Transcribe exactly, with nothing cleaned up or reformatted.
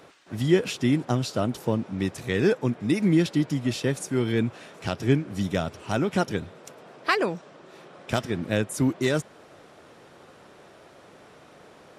Wir stehen am Stand von Metrel und neben mir steht die Geschäftsführerin Katrin Wiegard. Hallo Katrin. Hallo. Katrin, äh, zuerst